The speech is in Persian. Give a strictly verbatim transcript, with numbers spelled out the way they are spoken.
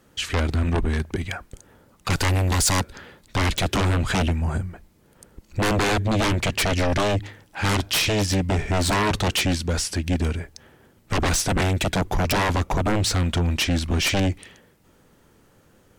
کردم رو بهت بگم. قطعا این وسط درک تو هم خیلی مهمه. من بهت میگم که چجوری هر چیزی به هزار تا چیز بستگی داره و بسته به این که تو کجا و کدوم سمت اون چیز باشی